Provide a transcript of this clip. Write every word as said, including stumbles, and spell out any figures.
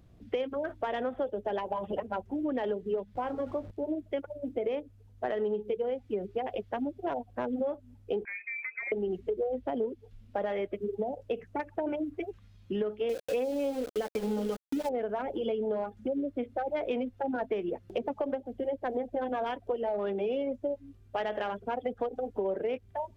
Temas para nosotros, a la, las vacunas, los biofármacos, son un tema de interés para el Ministerio de Ciencia. Estamos trabajando en el Ministerio de Salud para determinar exactamente lo que es la tecnología, ¿verdad?, y la innovación necesaria en esta materia. Estas conversaciones también se van a dar con la O M S para trabajar de forma correcta